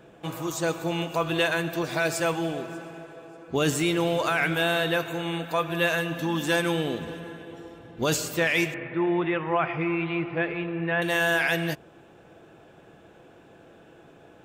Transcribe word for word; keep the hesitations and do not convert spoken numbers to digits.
أنفسكم قبل أن تحاسبوا وزنوا أعمالكم قبل أن توزنوا واستعدوا للرحيل فإننا عنه